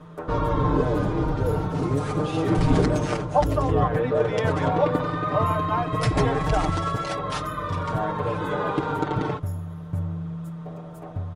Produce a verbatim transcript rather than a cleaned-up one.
Hostile dropping into the area. What? Alright, lads, let's get it done.